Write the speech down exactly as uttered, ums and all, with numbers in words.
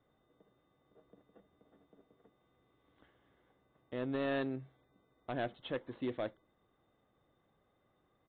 And then I have to check to see if I